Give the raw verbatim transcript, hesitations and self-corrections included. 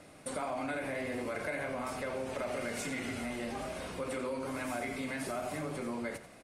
उसका ऑनर है या जो वर्कर है वहाँ क्या वो प्रॉपर वैक्सीनेटेड है या, और जो लोग हमें हमारी टीम है साथ हैं और जो लोग